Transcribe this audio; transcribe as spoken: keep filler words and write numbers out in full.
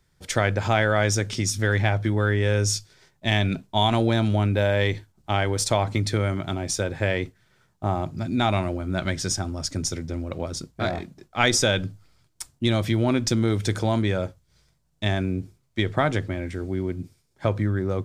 I've tried to hire Isaac. He's very happy where he is. And on a whim one day, I was talking to him and I said, hey, uh, not on a whim. That makes it sound less considered than what it was. Yeah. I, I said, you know, if you wanted to move to Columbia and be a project manager, we would help you relocate.